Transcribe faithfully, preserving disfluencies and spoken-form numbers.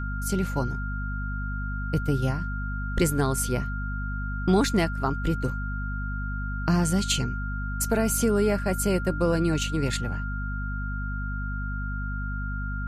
к телефону. «Это я», — призналась я. «Можно я к вам приду?» «А зачем?» — спросила я, хотя это было не очень вежливо.